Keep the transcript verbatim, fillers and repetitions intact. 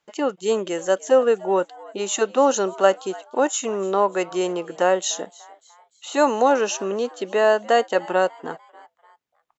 Платил деньги за целый год и еще должен платить очень много денег дальше. Все, можешь мне тебя отдать обратно.